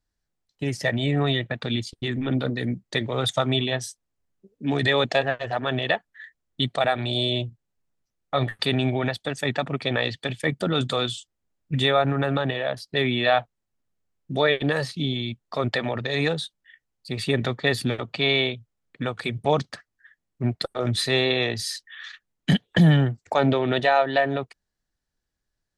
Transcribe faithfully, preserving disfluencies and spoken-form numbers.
cristianismo y el catolicismo, en donde tengo dos familias muy devotas a esa manera. Y para mí, aunque ninguna es perfecta porque nadie es perfecto, los dos llevan unas maneras de vida buenas y con temor de Dios, que siento que es lo que, lo que importa. Entonces, cuando uno ya habla en lo